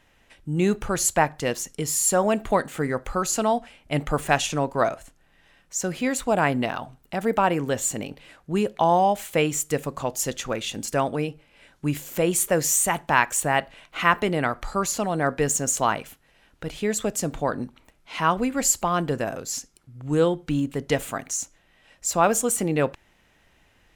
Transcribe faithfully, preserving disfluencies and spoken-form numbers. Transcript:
New perspectives is so important for your personal and professional growth. So here's what I know. Everybody listening, we all face difficult situations, don't we? We face those setbacks that happen in our personal and our business life. But here's what's important. How we respond to those will be the difference. So I was listening to